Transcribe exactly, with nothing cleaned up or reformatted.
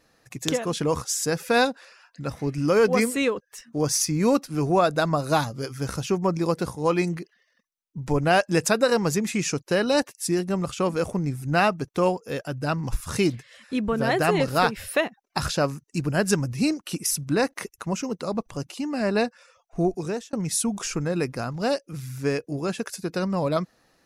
כי צריך לזכור שלאורך ספר, אנחנו עוד לא יודעים... הוא הסיוט. הוא הסיוט, והוא האדם הרע, ו- וחשוב מאוד לראות איך רולינג בונה, לצד הרמזים שהיא שותלת, צריך גם לחשוב איך הוא נבנה בתור אה, אדם מפחיד. היא בונה את זה יפה יפה. עכשיו, היא בונה את זה מדהים, כי סבלק, כמו שהוא מתואר בפרקים האלה, הוא רשע מסוג שונה לגמרי, והוא רשע קצת יותר מהעולם